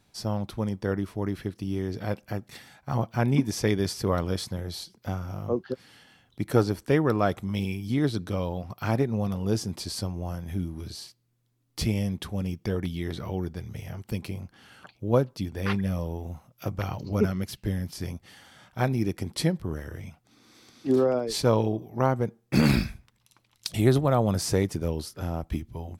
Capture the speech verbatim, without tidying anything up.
song twenty, thirty, forty, fifty years. I I I, I need to say this to our listeners. Uh, okay. Because if they were like me years ago, I didn't want to listen to someone who was ten, twenty, thirty years older than me. I'm thinking, what do they know about what I'm experiencing? I need a contemporary. You're right. So, Robin, here's what I want to say to those uh, people.